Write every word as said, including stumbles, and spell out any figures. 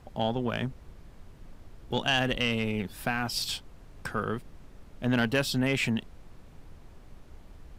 all the way. We'll add a fast curve, and then our destination